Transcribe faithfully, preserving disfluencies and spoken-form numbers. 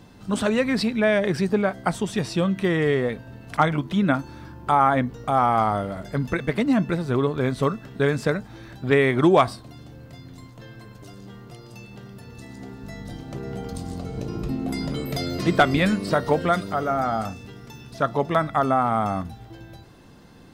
No sabía que existe la asociación que aglutina a, a, a empre, pequeñas empresas, seguro deben ser, deben ser de grúas. Y también se acoplan a la se acoplan a la